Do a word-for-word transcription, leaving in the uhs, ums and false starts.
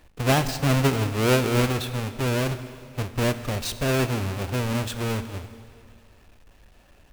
The vast number of royal orders from abroad have brought prosperity to the whole News world.